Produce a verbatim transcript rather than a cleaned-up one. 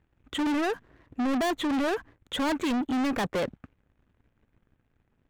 ᱪᱩᱞᱦᱟᱹ ᱱᱚᱰᱟ ᱪᱩᱞᱦᱟᱹ ᱪᱷᱚᱸᱪ ᱤᱧ ᱤᱱᱟᱹ ᱠᱟᱛᱮᱫ